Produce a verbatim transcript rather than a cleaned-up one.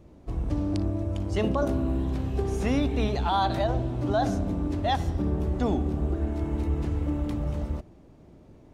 Simple, C T R L plus F two.